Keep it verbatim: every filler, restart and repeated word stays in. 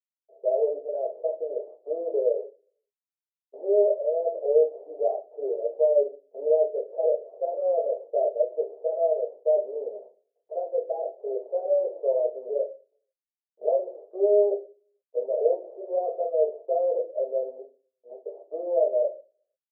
That way you can have something to screw the new and old sheetrock to. That's why like, we like to cut it center on the stud. That's what center on the stud means. Cutting it back to the center so I can get one screw in the old sheetrock on the stud and then the screw on the